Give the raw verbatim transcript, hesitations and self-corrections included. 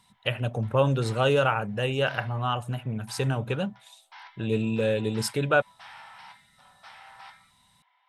احنا كومباوند صغير على الضيق، احنا نعرف نحمي نفسنا وكده. لل... للسكيل بقى